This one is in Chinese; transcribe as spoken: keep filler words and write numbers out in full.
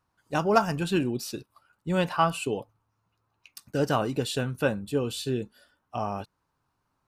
亚伯拉罕就是如此，因为他所得到一个身份就是呃